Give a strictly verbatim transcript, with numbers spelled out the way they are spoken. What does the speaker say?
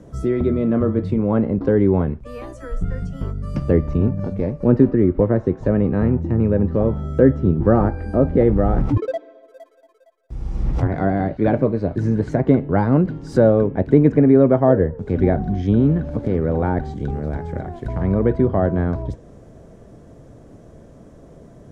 Siri, give me a number between one and thirty-one. The answer is thirteen. thirteen, okay. one, two, three, four, five, six, seven, eight, nine, ten, eleven, twelve, thirteen. Brock. Okay, Brock. Alright, alright, alright. We gotta focus up. This is the second round, so I think it's gonna be a little bit harder. Okay, we got Gene. Okay, relax, Gene. Relax, relax. You're trying a little bit too hard now. Just